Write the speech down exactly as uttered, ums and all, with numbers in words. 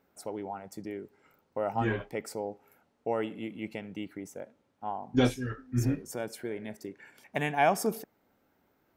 that's what we wanted to do, or one hundred yeah. pixel, or you, you can decrease it. Um, that's right. Mm-hmm. so, so that's really nifty. And then I also think